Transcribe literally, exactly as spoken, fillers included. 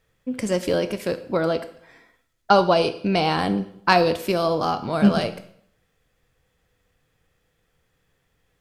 because I feel like if it were like a white man, I would feel a lot more mm-hmm. like